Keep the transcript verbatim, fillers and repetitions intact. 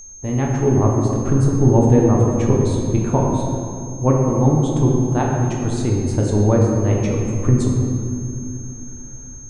Their natural love is the principle of their love of choice, because what belongs to that which precedes has always the nature of a principle.